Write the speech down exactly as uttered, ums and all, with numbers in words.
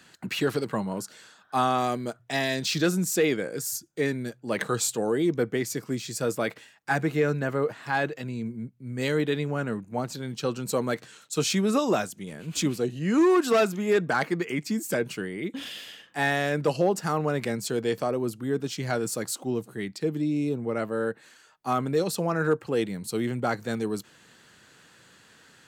Pure for the promos. Um, and she doesn't say this in like her story, but basically she says like Abigail never had any married anyone or wanted any children. So I'm like, so she was a lesbian. She was a huge lesbian back in the eighteenth century. And the whole town went against her. They thought it was weird that she had this like school of creativity and whatever. Um, and they also wanted her palladium. So even back then there was